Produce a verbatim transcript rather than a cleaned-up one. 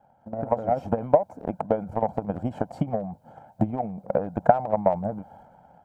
Het was een zwembad. Ik ben vanochtend met Richard Simon de Jong, de cameraman, hebben